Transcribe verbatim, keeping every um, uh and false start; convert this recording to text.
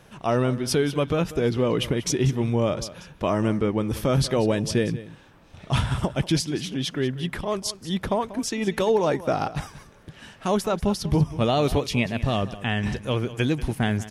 I remember, so it was my birthday as well, which makes it even worse. But I remember when the first goal went in, I just literally screamed, "You can't, you can't concede a goal like that. How is that possible?" Well, I was watching it in a pub, and oh, the Liverpool fans